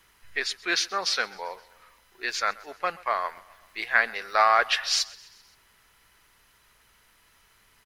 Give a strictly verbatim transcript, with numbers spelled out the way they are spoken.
His personal symbol is an open palm behind a large